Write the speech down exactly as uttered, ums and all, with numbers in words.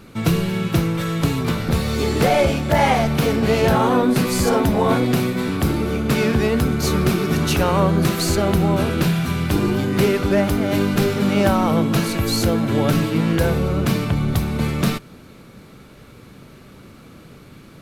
You lay back in the arms of someone, you give in to the charms of someone. You lay back in the arms of someone you love.